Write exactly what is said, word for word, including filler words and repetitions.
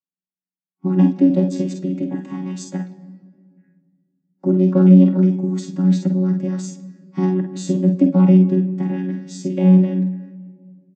Monet tytöt siis pitivät hänestä. Kun Nicole oli kuusitoistavuotias, hän synnytti parin tyttären, Silenen.